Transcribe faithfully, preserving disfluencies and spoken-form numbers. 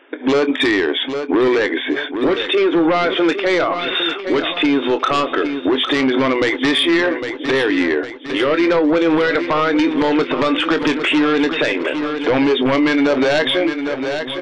Blood and tears, real legacies. Which teams will rise from the chaos? Which teams will conquer? Which team is going to make this year their year? You already know when and where to find these moments of unscripted, pure entertainment. Don't miss one minute of the action.